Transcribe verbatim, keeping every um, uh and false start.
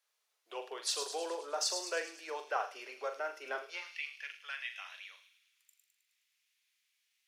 Dopo il sorvolo, la sonda inviò dati riguardanti l'ambiente interplanetario.